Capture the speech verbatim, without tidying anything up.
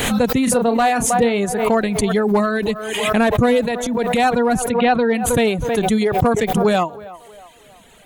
that these are the last days according to your word, and I pray that you would gather us together in faith to do your perfect will.